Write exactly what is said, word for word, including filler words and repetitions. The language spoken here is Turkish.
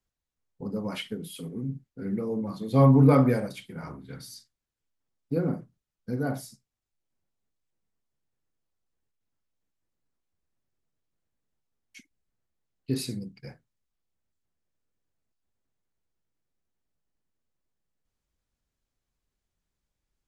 O da başka bir sorun. Öyle olmaz. O zaman buradan bir araç kiralayacağız. Değil mi? Ne dersin? Kesinlikle.